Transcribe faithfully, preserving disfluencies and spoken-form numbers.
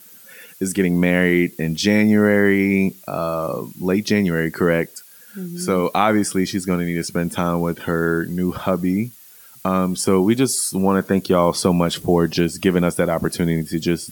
is getting married in January, uh, late January, correct? Mm-hmm. So obviously she's going to need to spend time with her new hubby. Um, so we just want to thank y'all so much for just giving us that opportunity to just